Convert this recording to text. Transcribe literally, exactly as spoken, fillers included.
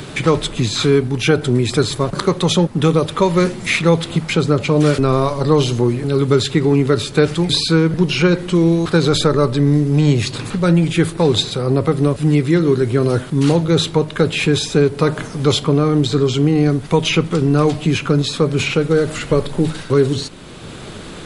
Środki z budżetu ministerstwa, tylko to są dodatkowe środki przeznaczone na rozwój Lubelskiego Uniwersytetu z budżetu prezesa Rady Ministrów. Chyba nigdzie w Polsce, a na pewno w niewielu regionach mogę spotkać się z tak doskonałym zrozumieniem potrzeb nauki i szkolnictwa wyższego jak w przypadku województwa